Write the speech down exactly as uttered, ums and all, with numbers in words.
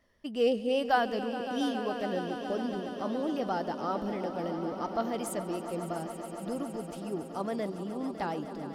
ಹೀಗೆ ಹೇಗಾದರೂ ಈ ಯುವಕನನ್ನು ಕೊಂದು ಅಮೂಲ್ಯವಾದ ಆಭರಣಗಳನ್ನು ಅಪಹರಿಸಬೇಕೆಂಬ ದುರ್ಬುದ್ಧಿಯು ಅವನಲ್ಲಿ ಉಂಟಾಯಿತು.